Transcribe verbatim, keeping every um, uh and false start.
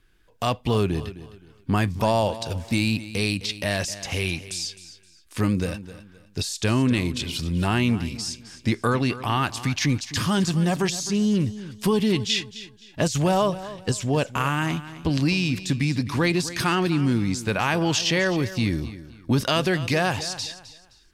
uploaded my vault of V H S tapes from the, the Stone Ages, the nineties, the early aughts, featuring tons of never seen footage, as well as what I believe to be the greatest comedy movies that I will share with you with other guests.